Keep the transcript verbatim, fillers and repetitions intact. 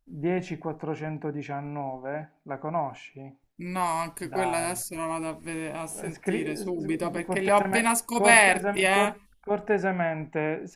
dieci quattrocentodiciannove, la conosci? No, anche quella Dai. adesso la vado a, vedere, a Eh, scri- sentire subito s- perché li ho appena cortesem- scoperti, cortesem- eh. cor- cortesemente